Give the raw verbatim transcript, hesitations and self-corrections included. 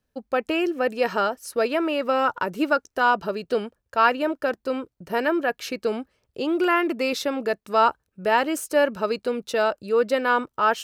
पटेल् वर्यः स्वयमेव अधिवक्ता भवितुं, कार्यं कर्तुं, धनं रक्षितुं, इङ्ग्लेण्ड् देशं गत्वा ब्यारिस्टर् भवितुं च योजनाम् आश्।